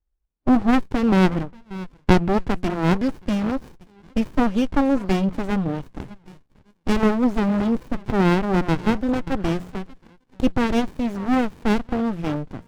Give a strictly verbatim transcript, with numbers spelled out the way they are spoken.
O rosto é negro, a boca tem muitos pelos e sorri com os dentes à morta. Ela usa um lenço polar lavado na cabeça que parece esvoaçar com o vento.